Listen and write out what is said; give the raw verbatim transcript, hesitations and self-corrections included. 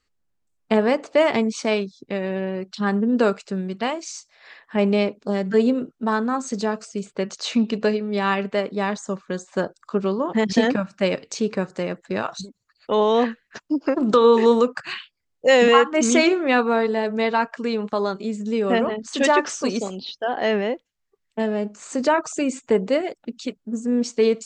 Evet ve hani şey e, kendim döktüm bir de. Hani e, dayım benden sıcak su istedi çünkü dayım yerde yer sofrası kurulu çiğ köfte çiğ köfte yapıyor. Oh, Doğululuk. Ben evet, de mis. şeyim ya böyle meraklıyım falan izliyorum. Sıcak su Çocuksun is sonuçta, evet. Evet, sıcak su istedi. Ki bizim işte